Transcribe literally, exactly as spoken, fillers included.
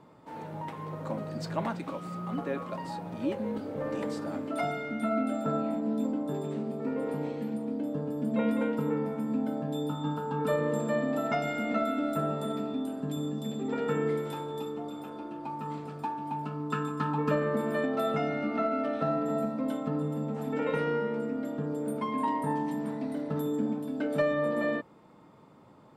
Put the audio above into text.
Kommt ins Grammatikow am Dellplatz jeden Dienstag.